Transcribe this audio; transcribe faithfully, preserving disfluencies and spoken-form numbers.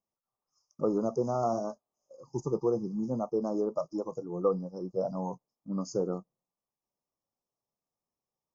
Oye, una pena, justo que tú eres del Milan, una pena ayer el partido contra el Bologna, que ahí que ganó uno cero.